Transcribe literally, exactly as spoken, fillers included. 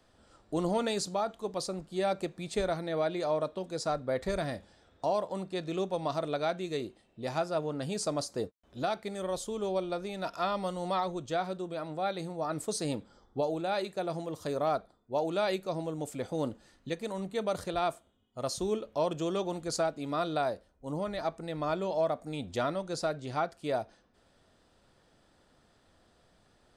उन्होंने इस बात को पसंद किया कि पीछे रहने वाली औरतों के साथ बैठे रहें और उनके दिलों पर महर लगा दी गई, लिहाजा वो नहीं समझते। लाकिन रसूल वल्लज़ीना आमनू माअहु जाहदू बिअम्वालिहिम व अनफुसिहिम व उलाइका लहुमुल खैरात व उलाइका हुमुल मुफ्लिहून। लेकिन उनके बरखिलाफ़ रसूल और जो लोग उनके साथ ईमान लाए, उन्होंने अपने मालों और अपनी जानों के साथ जिहाद किया,